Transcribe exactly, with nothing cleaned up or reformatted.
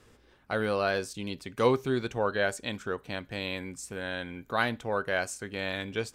I realized you need to go through the Torghast intro campaigns, then grind Torghast again, just